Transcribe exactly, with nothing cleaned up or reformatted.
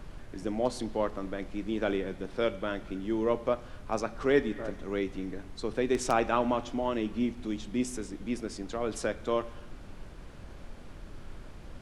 It's the most important bank in Italy and the third bank in Europe, has a credit right. rating. So they decide how much money give to each business, business in travel sector.